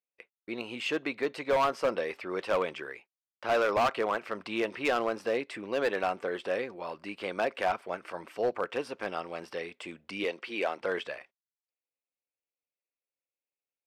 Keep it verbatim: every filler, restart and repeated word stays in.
meaning he should be good to go on Sunday through a toe injury. Tyler Lockett went from D N P on Wednesday to limited on Thursday, while D K Metcalf went from full participant on Wednesday to D N P on Thursday.